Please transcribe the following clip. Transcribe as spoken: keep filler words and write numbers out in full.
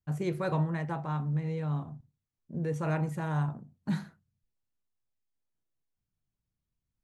Así fue como una etapa medio desorganizada.